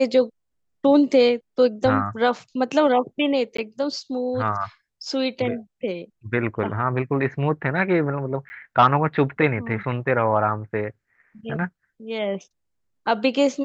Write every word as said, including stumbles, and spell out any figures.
जो टून थे तो एकदम हाँ रफ, मतलब रफ भी नहीं थे, एकदम स्मूथ हाँ स्वीट बि- एंड थे। बिल्कुल, हाँ बिल्कुल स्मूथ थे ना, कि मतलब मतलब कानों को चुभते नहीं थे, सुनते रहो आराम से, है ना। यस। अभी के